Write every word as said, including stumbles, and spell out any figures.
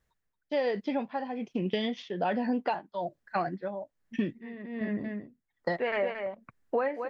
这这种拍的还是挺真实的，而且很感动。看完之后，嗯嗯嗯嗯，对对，我也喜